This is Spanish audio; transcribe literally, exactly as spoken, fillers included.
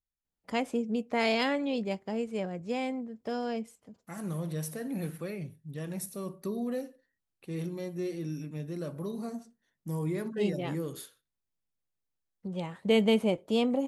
Casi es mitad de año y ya casi se va yendo todo esto. Ah, no, ya este año se fue. Ya en este octubre, que es el mes de, el mes de las brujas, noviembre y Sí, ya, adiós. ya. Desde septiembre